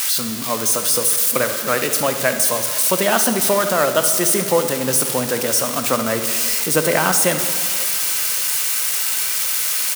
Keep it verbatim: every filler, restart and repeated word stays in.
and all this type of stuff, whatever, right? It's my parents' fault. But they asked him before, Dara, that's just the important thing, and this is the point I guess I'm, I'm trying to make, is that they asked him,